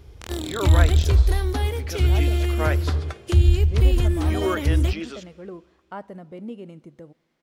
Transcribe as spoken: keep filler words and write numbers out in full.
You're righteous because of Jesus Christ. You were in Jesus. ಆತನ ಬೆನ್ನಿಗೆ ನಿಂತಿದ್ದವು.